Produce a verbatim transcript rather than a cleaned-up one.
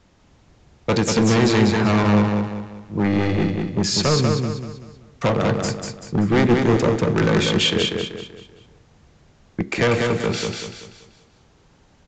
But it's amazing how we, with some products, we really build up a relationship. We care for this.